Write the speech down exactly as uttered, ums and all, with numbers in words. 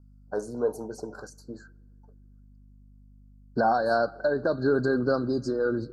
Also Siemens ein bisschen Prestige. Klar, ja, ich glaube, darum geht es hier.